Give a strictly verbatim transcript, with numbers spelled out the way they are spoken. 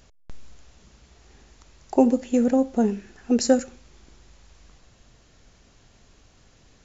кубок европы обзор